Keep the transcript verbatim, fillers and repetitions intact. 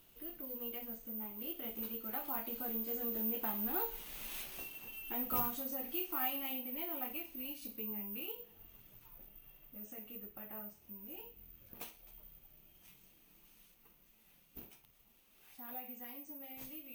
Two metres వస్తుందండి. ప్రతిదీ కూడా ఫార్టీ ఫోర్ ఇంచెస్ ఉంటుంది పన్ను. అండ్ కాస్ట్ వచ్చేసరికి ఫైవ్ నైంటీ నైన్, అలాగే ఫ్రీ షిప్పింగ్ అండి. వచ్చేసరికి దుప్పటా వస్తుంది. చాలా డిజైన్స్ ఉన్నాయండి.